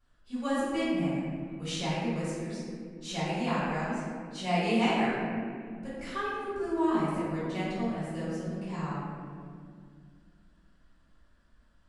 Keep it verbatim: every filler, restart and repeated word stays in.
He was a big man, with shaggy whiskers, shaggy eyebrows, shaggy hair, but kindly blue eyes that were gentle as those of a cow.